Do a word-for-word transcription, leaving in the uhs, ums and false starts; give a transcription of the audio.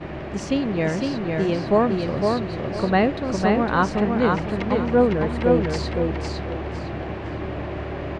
The seniors, the, seniors, the informed, the informed us, come out on summer afternoon, afternoon on roller skates.